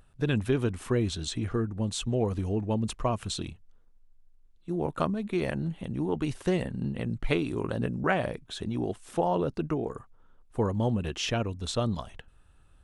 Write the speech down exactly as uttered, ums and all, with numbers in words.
Then in vivid phrases he heard once more the old woman's prophecy. "You will come again, and you will be thin and pale and in rags, and you will fall at the door." For a moment it shadowed the sunlight.